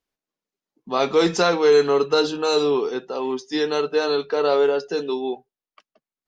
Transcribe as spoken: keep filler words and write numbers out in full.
Bakoitzak bere nortasuna du eta guztien artean elkar aberasten dugu.